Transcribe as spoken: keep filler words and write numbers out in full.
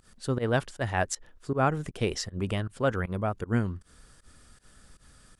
So they left the hats, flew out of the case, and began fluttering about the room.